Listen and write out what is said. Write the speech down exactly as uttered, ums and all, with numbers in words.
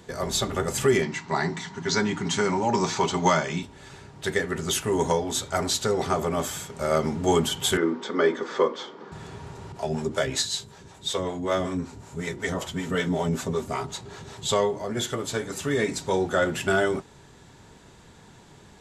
on something like a three inch blank, because then you can turn a lot of the foot away to get rid of the screw holes and still have enough um, wood to, to make a foot on the base. So um, we, we have to be very mindful of that. So I'm just going to take a three eighths bowl gouge now.